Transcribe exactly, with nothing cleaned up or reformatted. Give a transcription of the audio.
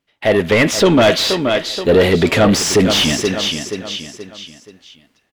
had advanced so much that it had become sentient.